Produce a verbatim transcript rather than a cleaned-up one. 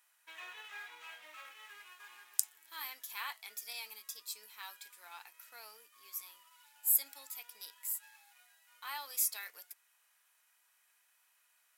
Hi, I'm Kat, and today I'm going to teach you how to draw a crow using simple techniques. I always start with